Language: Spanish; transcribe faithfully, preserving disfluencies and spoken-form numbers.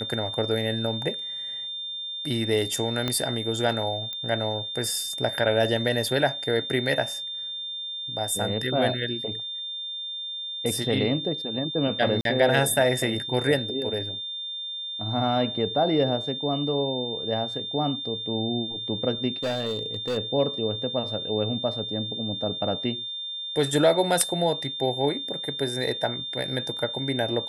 lo que no me acuerdo bien el nombre. Y de hecho uno de mis amigos ganó, ganó pues la carrera allá en Venezuela, quedó de primeras. Bastante Epa, bueno el... ex- Sí, excelente, excelente, me ya me dan ganas parece, hasta me de seguir parece corriendo por divertido. eso. Ajá, ¿y qué tal? ¿Y desde hace cuándo, desde hace cuánto tú, tú practicas eh, este deporte o este pasa- o es un pasatiempo como tal para ti? Pues yo lo hago más como tipo hobby porque pues eh, tam- pues, me toca combinarlo